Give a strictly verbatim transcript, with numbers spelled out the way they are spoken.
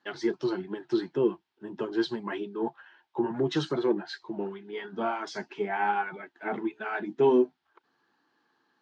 ciertos alimentos y todo. Entonces me imagino como muchas personas, como viniendo a saquear, a, a arruinar y todo,